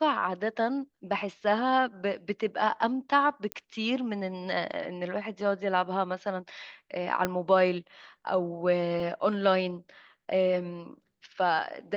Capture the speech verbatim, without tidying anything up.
عادةً باحسّها ب بتبقى أمتع بكتير من إن إن الواحد يقعد يلعبها مثلًا آآ على الموبايل أو أونلاين. آمم، فد